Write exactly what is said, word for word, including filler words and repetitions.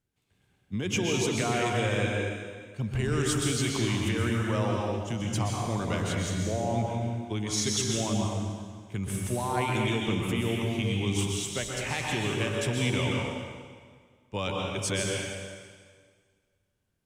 Mitchell is a guy that compares physically very well to the top cornerbacks. He's long, I believe he's six one, can fly in the open field. He was spectacular at Toledo, but it's at